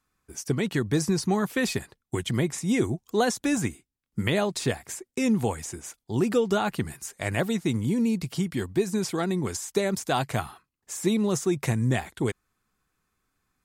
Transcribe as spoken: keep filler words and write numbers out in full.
to make your business more efficient, which makes you less busy. Mail checks, invoices, legal documents, and everything you need to keep your business running with Stamps dot com. Seamlessly connect with